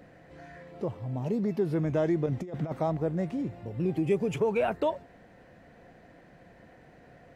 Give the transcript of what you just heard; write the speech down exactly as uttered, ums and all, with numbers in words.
तो हमारी भी तो जिम्मेदारी बनती है अपना काम करने की। बबलू तुझे कुछ हो गया तो